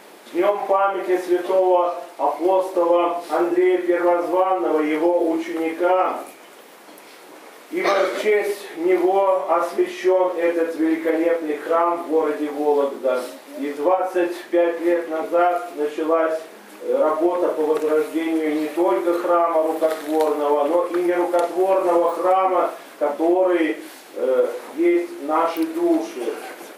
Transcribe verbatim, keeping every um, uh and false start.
С днем памяти святого апостола Андрея Первозванного, его ученика, ибо в честь него освящен этот великолепный храм в городе Вологда. И двадцать пять лет назад началась работа по возрождению не только храма рукотворного, но и нерукотворного храма, который э, есть наши души.